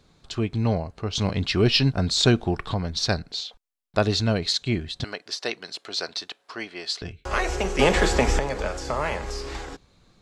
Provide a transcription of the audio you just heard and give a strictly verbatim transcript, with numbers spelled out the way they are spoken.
to ignore personal intuition and so-called common sense. That is no excuse to make the statements presented previously. I think the interesting thing about science